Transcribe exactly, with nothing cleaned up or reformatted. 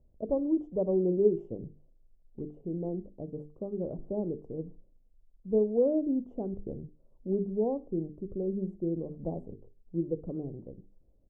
upon which double negation, which he meant as a stronger affirmative, the worthy champion would walk in to play his game of basic with the commandant,